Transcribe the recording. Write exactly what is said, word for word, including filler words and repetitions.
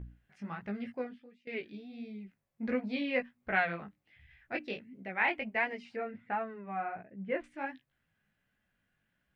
с матом ни в коем случае и другие правила. Окей, давай тогда начнем с самого детства.